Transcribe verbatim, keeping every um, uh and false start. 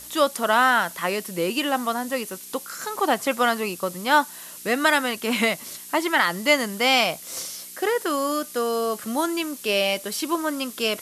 주어터랑 다이어트 내기를 한번 한 적이 있어서 또 큰 코 다칠 뻔한 적이 있거든요. 웬만하면 이렇게 하시면 안 되는데 그래도 또 부모님께 또 시부모님께